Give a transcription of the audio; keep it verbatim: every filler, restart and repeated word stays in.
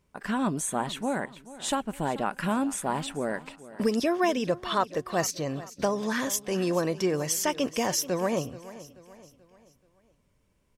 com slash work. Shopify.com slash work. When you're ready to pop the question, the last thing you want to do is second guess the ring.